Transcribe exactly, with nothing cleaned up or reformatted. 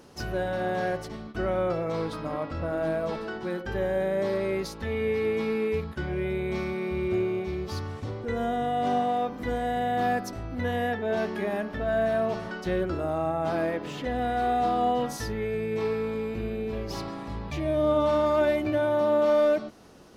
that grows not pale with day's decrease, love that never can fail till life shall cease, joy no